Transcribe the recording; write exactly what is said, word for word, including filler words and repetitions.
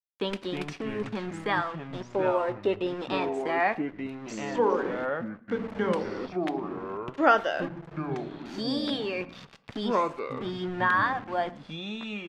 thinking to himself before giving answer. Sorry, but no. Brother. Here, he, he not what he